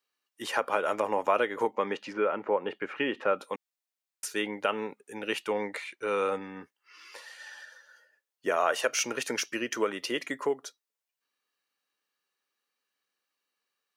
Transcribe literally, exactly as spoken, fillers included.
ich habe halt einfach noch weitergeguckt, weil mich diese Antwort nicht befriedigt hat und deswegen dann in Richtung, ähm, ja, ich habe schon Richtung Spiritualität geguckt.